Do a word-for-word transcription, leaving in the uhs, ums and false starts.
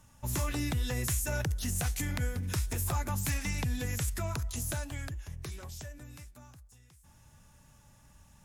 En folie, les seuls qui s'accumulent, des frags en série, les scores qui s'annulent, il enchaîne les parties.